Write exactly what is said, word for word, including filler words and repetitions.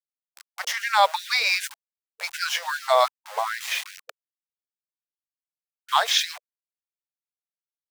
But you do not believe because you are not my sheep. My sheep